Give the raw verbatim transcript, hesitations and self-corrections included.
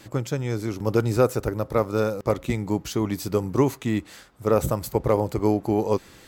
W kończeniu jest już modernizacja tak naprawdę parkingu przy ulicy Dąbrówki wraz tam z poprawą tego łuku od